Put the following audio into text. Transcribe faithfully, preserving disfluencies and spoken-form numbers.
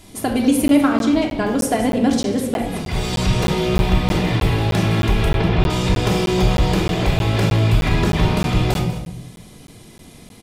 questa bellissima immagine dallo stand di Mercedes-Benz.